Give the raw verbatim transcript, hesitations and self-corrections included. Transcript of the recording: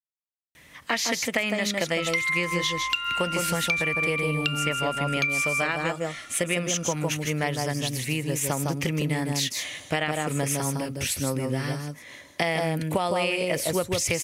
Acha que tem nas cadeias portuguesas condições para terem um desenvolvimento saudável? Sabemos como os primeiros anos de vida são determinantes para a formação da personalidade. Um, qual é a sua percepção